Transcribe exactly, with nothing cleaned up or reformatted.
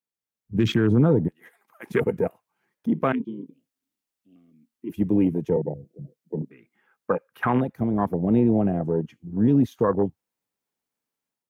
This year is another good year to buy Joe Adell. Keep buying Joe Adell um, if you believe that Joe Adell is going to be. But Kelenic coming off a one eighty-one average, really struggled